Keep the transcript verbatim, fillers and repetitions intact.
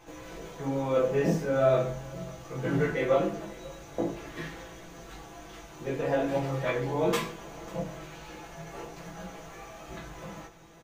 to this uh, computer table with the help of a Fevicol.